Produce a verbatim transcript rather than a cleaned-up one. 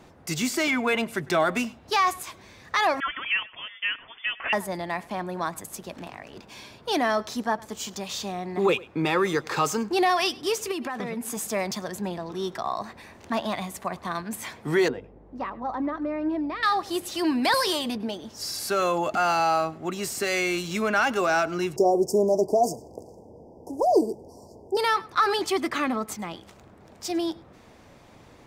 Did you say you're waiting for Darby? Yes. I don't cousin and our family wants us to get married. You know, keep up the tradition. Wait, marry your cousin? You know, it used to be brother and sister until it was made illegal. My aunt has four thumbs. Really? Yeah, well, I'm not marrying him now. He's humiliated me. So, uh, what do you say you and I go out and leave Darby to another cousin? Great. You know, I'll meet you at the carnival tonight. Jimmy,